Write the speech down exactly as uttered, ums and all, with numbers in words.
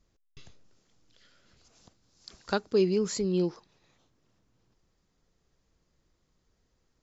как появился нил